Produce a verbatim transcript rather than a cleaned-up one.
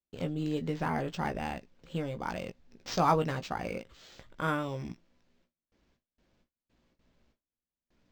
immediate desire to try that hearing about it. So I would not try it. Um,